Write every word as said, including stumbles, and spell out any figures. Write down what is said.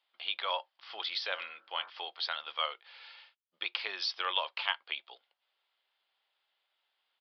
he got forty-seven point four percent of the vote because there are a lot of cat people.